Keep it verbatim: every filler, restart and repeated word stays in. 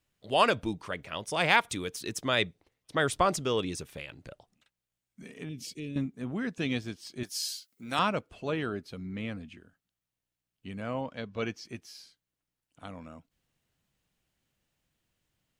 want to boo Craig Counsell. I have to. It's it's my it's my responsibility as a fan, Bill. It's and the weird thing is it's it's not a player, it's a manager. You know, but it's it's I don't know.